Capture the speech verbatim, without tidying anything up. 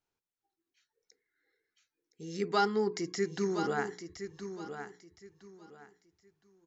ебанутый ты дура